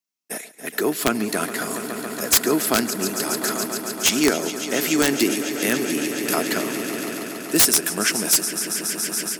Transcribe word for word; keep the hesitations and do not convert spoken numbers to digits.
at GoFundMe dot com. That's GoFundMe dot com. G O F U N D M E dot com. This is a commercial message.